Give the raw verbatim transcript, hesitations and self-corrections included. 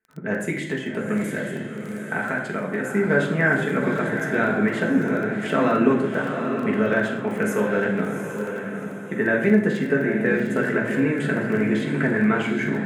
להציג שתי שיטות בנושא הזה. האחת של הרב יוסי והשנייה שלא כל כך הוצגה במישרין, אבל אפשר להעלות אותה מדבריה של פרופסור ורד נוי. כדי להבין את השיטות היטב צריך להפנים שאנחנו ניגשים כאן אל משהו שהוא